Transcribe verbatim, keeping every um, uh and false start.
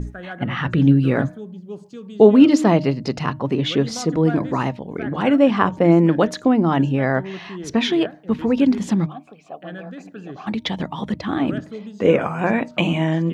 and a Happy New Year. Well, we decided to tackle the issue of sibling rivalry. Why do they happen? What's going on here? Especially before we get into the summer months, Lisa, when they're going to be around each other all the time. They are, and